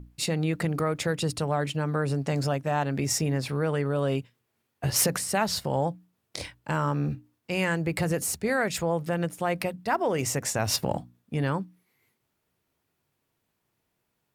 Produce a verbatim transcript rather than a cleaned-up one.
you can grow churches to large numbers and things like that and be seen as really, really uh, successful. Um, and because it's spiritual, then it's like a doubly successful, you know?